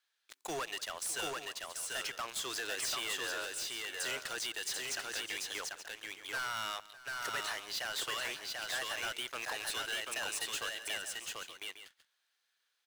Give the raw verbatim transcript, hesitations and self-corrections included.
顾问的角色，顾问的角色来去帮助这个企业的企业的资讯科技的成长跟运用跟运用。那那可不可以谈一下说，哎，你刚才谈到第一份工作在在 Accenture 里面 ，Accenture 里面。